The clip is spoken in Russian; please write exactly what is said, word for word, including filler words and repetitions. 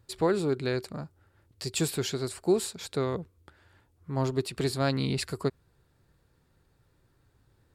используют для этого. Ты чувствуешь этот вкус, что, может быть, и при звании есть какой-то